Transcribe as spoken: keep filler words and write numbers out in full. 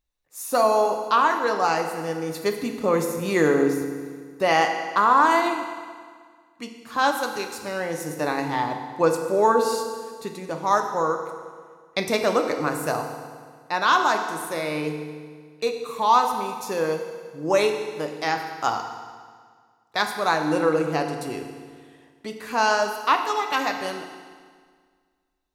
So I realized that in these fifty plus years that I, because of the experiences that I had, was forced to do the hard work and take a look at myself. And I like to say it caused me to wake the F up. That's what I literally had to do. Because I feel like I have been